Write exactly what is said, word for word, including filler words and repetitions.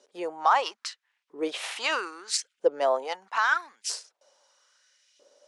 You might refuse the million pounds.